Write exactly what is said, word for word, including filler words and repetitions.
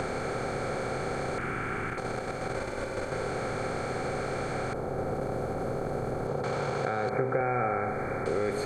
uh, suka uh,